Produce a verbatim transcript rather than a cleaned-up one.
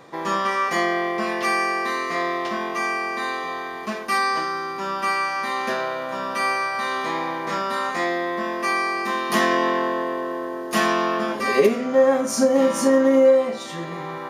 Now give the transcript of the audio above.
Eighty-nine cents in the ashtray,